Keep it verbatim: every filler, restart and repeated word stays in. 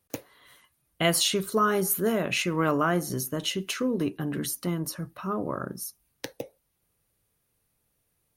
As she flies there, she realizes that she truly understands her powers.